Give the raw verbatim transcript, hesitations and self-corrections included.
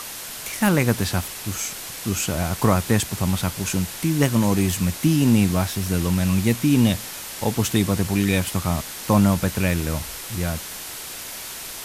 Τι θα λέγατε σε αυτούς τους ακροατές που θα μας ακούσουν? Τι δεν γνωρίζουμε, τι είναι οι βάσεις δεδομένων, γιατί είναι, όπως το είπατε πολύ εύστοχα, το νέο πετρέλαιο για